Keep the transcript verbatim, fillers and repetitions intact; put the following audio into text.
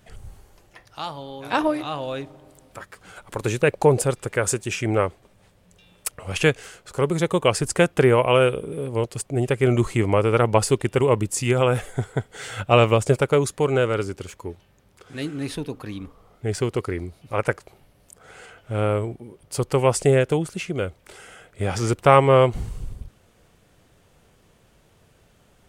Ahoj. Ahoj. Ahoj. Tak, a protože to je koncert, tak já se těším na ještě skoro bych řekl klasické trio, ale ono to není tak jednoduchý. Máte teda basu, kytaru a bicí, ale, ale vlastně v takové úsporné verzi trošku. Ne, nejsou to Cream. Nejsou to Cream, ale tak co to vlastně je, to uslyšíme. Já se zeptám,